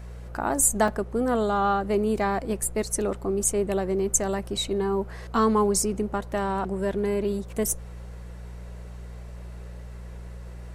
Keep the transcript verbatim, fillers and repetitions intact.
caz, dacă până la venirea experților Comisiei de la Veneția la Chișinău am auzit din partea guvernării despre